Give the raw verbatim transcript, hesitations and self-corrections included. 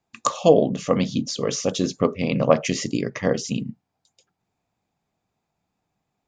cold from a heat source such as propane, electricity, or kerosene.